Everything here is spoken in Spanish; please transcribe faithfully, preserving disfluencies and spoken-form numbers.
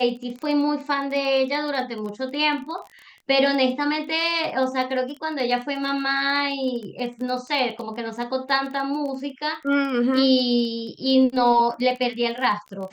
Katy fui muy fan de ella durante mucho tiempo, pero honestamente, o sea, creo que cuando ella fue mamá y es, no sé, como que no sacó tanta música Ujú. y, y no le perdí el rastro.